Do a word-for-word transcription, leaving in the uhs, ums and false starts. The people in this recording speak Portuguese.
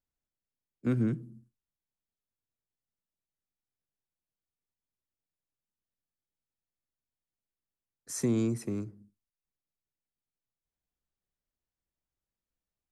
Uhum. Sim, sim.